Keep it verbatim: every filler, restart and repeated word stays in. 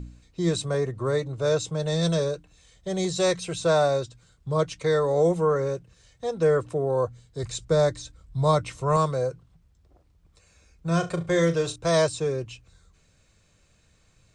He has made a great investment in it, and he's exercised much care over it, and therefore expects much from it. Now compare this passage